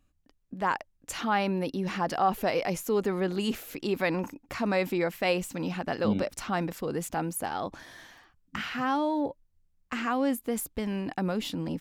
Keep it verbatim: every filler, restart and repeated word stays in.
that time that you had after. I, I saw the relief even come over your face when you had that little mm. bit of time before the stem cell. How how has this been emotionally